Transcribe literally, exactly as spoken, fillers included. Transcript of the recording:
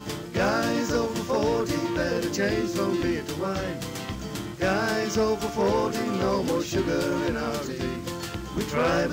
Guys over forty better change from beer to wine. Guys over forty, no more sugar in our tea. We try